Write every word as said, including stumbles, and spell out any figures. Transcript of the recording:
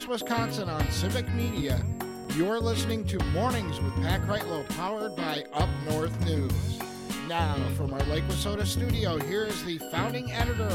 Wisconsin on Civic Media. You're listening to Mornings with Pat Kreitlow, powered by Up North News. Now, from our Lake Wissota studio, here is the founding editor